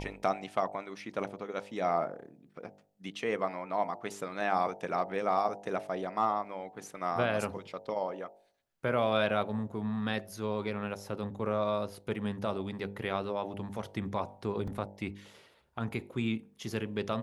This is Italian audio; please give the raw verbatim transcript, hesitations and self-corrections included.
cent'anni fa, quando è uscita la fotografia, dicevano no, ma questa non è arte, la vera arte la fai a mano, questa è una, una Vero. scorciatoia. Però era comunque un mezzo che non era stato ancora sperimentato, quindi ha creato, ha avuto un forte impatto. Infatti, anche qui ci sarebbe tanto